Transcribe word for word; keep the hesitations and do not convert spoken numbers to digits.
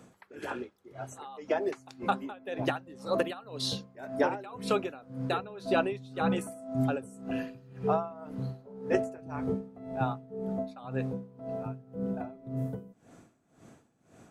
Der Jannik, der erste. Der Janis. Der Janis oder Janusz. Ja, ja. Oder auch schon genannt. Janusz, Janis, Janis, alles. Äh, letzter Tag. Ja, schade. Ja, ja.